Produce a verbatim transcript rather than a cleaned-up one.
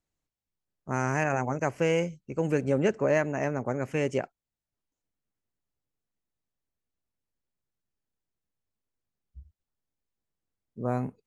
À, hay là làm quán cà phê? Thì công việc nhiều nhất của em là em làm quán cà phê chị ạ. Vâng.